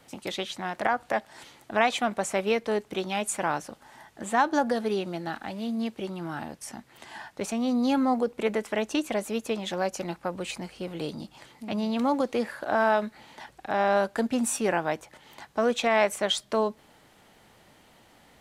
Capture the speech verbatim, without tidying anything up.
кишечного тракта, врач вам посоветует принять сразу. Заблаговременно они не принимаются. То есть они не могут предотвратить развитие нежелательных побочных явлений. Они не могут их э, э, компенсировать. Получается, что